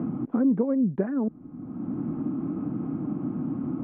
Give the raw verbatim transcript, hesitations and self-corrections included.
I'm going down.